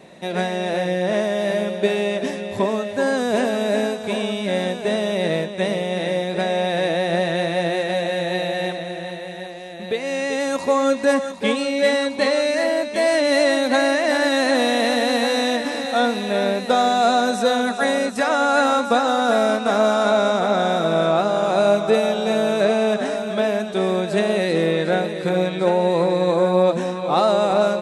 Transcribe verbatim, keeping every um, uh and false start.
गैब खुद किए देते हैं, बेखुद किए देते हैं, अंदाज़ हिजाबना दिल में तुझे रख लो।